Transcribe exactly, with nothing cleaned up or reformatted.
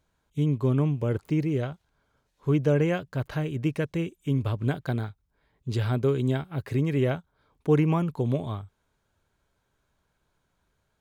ᱤᱧ ᱜᱚᱱᱚᱝ ᱵᱟᱹᱲᱛᱤ ᱨᱮᱭᱟᱜ ᱦᱩᱭ ᱫᱟᱲᱮᱭᱟᱜ ᱠᱟᱛᱷᱟ ᱤᱫᱤ ᱠᱟᱛᱮ ᱤᱧ ᱵᱷᱟᱵᱽᱱᱟᱜ ᱠᱟᱱᱟ, ᱡᱟᱦᱟᱸ ᱫᱚ ᱤᱧᱟᱹᱜ ᱟᱹᱠᱷᱨᱤᱧ ᱨᱮᱭᱟᱜ ᱯᱚᱨᱤᱢᱟᱱ ᱠᱚᱢᱚᱜᱼᱟ ᱾